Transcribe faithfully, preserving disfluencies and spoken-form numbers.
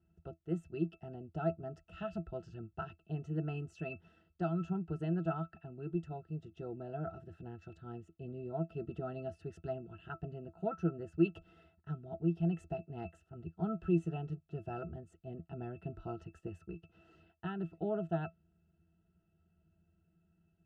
But this week, an indictment catapulted him back into the mainstream. Donald Trump was in the dock, and we'll be talking to Joe Miller of the Financial Times in New York. He'll be joining us to explain what happened in the courtroom this week and what we can expect next from the unprecedented developments in American politics this week. And if all of that